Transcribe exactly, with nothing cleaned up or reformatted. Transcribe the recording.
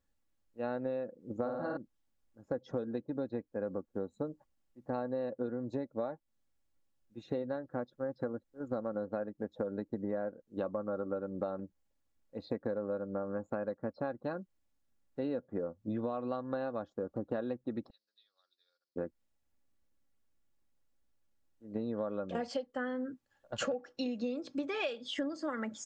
Yani zaten mesela çöldeki böceklere bakıyorsun. Bir tane örümcek var. Bir şeyden kaçmaya çalıştığı zaman özellikle çöldeki diğer yaban arılarından, eşek arılarından vesaire kaçarken şey yapıyor. Yuvarlanmaya başlıyor. Tekerlek gibi kendini bildiğin yuvarlanıyor. Gerçekten çok ilginç. Bir de şunu sormak